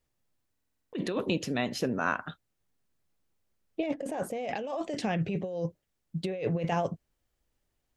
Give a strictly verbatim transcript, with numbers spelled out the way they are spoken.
We don't need to mention that. Yeah, because that's it. A lot of the time people do it without